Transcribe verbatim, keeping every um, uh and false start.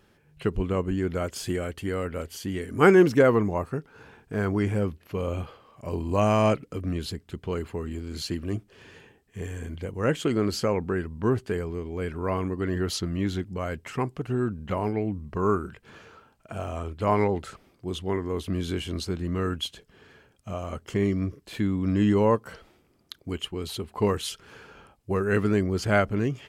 w w w dot c i t r dot c a. My name's Gavin Walker, and we have uh, a lot of music to play for you this evening. And uh, we're actually going to celebrate a birthday a little later on. We're going to hear some music by trumpeter Donald Byrd. Uh, Donald was one of those musicians that emerged, uh, came to New York, which was, of course, where everything was happening.